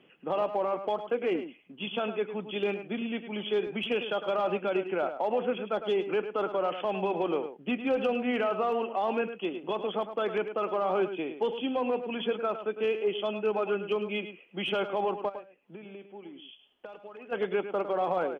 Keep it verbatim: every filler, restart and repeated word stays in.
ধরা পড়ার পর থেকেই জিশানকে খুঁজছিলেন দিল্লি পুলিশের বিশেষ শাখার আধিকারিকরা। অবশেষে তাকে গ্রেপ্তার করা সম্ভব হলো। দ্বিতীয় জঙ্গি রাজাউল আহমেদকে গত সপ্তাহে গ্রেপ্তার করা হয়েছে। পশ্চিমবঙ্গ পুলিশের কাছ থেকে এই সন্দেহভাজন জঙ্গির বিষয়ে খবর পায় দিল্লি পুলিশ, তারপরেই তাকে গ্রেপ্তার করা হয়।